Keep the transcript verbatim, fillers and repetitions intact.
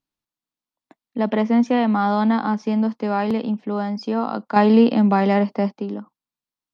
La presencia de Madonna haciendo este baile influenció a Kylie en bailar este estilo.